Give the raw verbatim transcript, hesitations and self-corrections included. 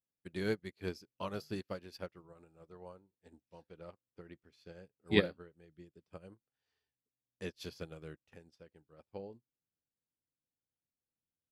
to do it because honestly, if I just have to run another one and bump it up thirty percent or yeah. whatever it may be at the time, it's just another ten second breath hold.